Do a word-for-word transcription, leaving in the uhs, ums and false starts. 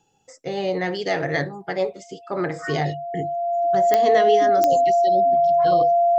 en la vida, ¿verdad? Un paréntesis comercial. A veces en la vida nos hay que ser un poquito